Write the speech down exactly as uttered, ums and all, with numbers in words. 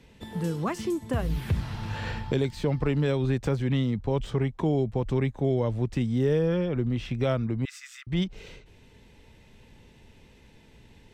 De Washington. Élection primaire aux États-Unis. Porto Rico, Porto Rico a voté hier. Le Michigan, le Mississippi